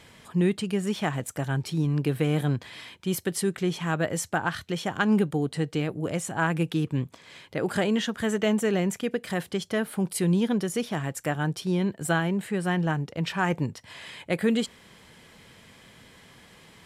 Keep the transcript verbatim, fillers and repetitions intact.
nötige Sicherheitsgarantien gewähren. Diesbezüglich habe es beachtliche Angebote der U S A gegeben. Der ukrainische Präsident Selenskyj bekräftigte, funktionierende Sicherheitsgarantien seien für sein Land entscheidend. Er kündigte